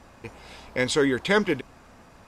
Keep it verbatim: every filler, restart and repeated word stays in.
And so you're tempted